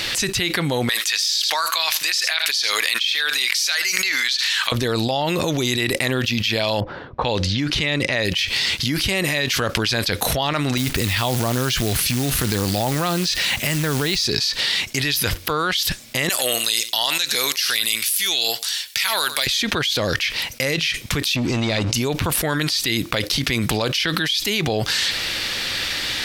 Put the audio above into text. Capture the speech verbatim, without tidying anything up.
to take a moment to spark off this episode and share the exciting news of their long-awaited energy gel called UCAN Edge. UCAN Edge represents a quantum leap in how runners will fuel for their long runs and their races. It is the first and only on-the-go training fuel powered by Superstarch. Edge puts you in the ideal performance state by keeping blood sugar stable